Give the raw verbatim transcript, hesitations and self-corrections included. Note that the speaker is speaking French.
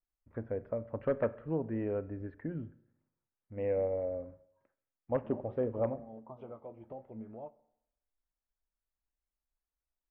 Après, ça va être ça. Enfin, tu vois, t'as toujours des, euh, des excuses, mais euh, moi, je te Non, conseille vraiment. quand, quand j'avais encore du temps pour le mémoire,